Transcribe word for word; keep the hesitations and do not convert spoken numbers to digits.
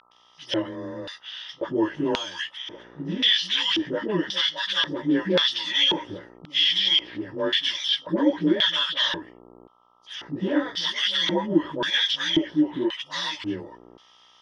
Спокойно. Есть люди, которые спокойно не вмешиваются. Единицы вождёнся, потому что я готовый. Я, с одной стороны, могу их понять, что они не слушают, что дело.